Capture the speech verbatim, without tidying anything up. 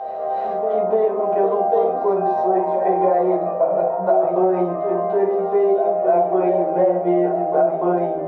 Que vergonha que eu não tenho condições de pegar ele para dar banho. Ele veio dar banho, né? Medo de dar banho.